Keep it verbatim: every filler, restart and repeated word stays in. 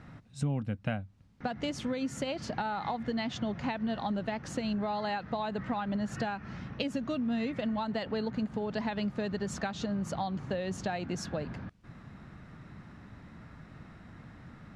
जोर दिता। But this reset uh, of the National Cabinet on the vaccine rollout by the Prime Minister is a good move and one that we're looking forward to having further discussions on Thursday this week.